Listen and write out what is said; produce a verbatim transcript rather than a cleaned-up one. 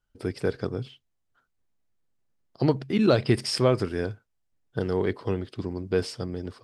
Buradakiler kadar. Ama illaki etkisi vardır ya. Hani o ekonomik durumun beslenmeni